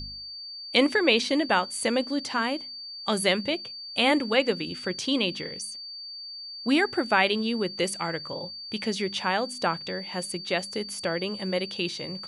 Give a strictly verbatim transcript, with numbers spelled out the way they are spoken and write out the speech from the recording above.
Information about semaglutide, Ozempic, and Wegovy for teenagers. We are providing you with this article because your child's doctor has suggested starting a medication